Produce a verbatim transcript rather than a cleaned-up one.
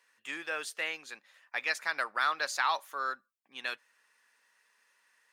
do those things and I guess kind of round us out for, you know,